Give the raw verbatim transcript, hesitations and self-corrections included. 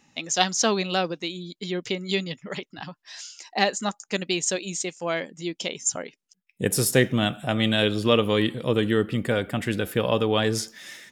So I'm so in love with the e- European Union right now. Uh, it's not going to be so easy for the U K. Sorry. It's a statement. I mean, uh, there's a lot of other European countries that feel otherwise.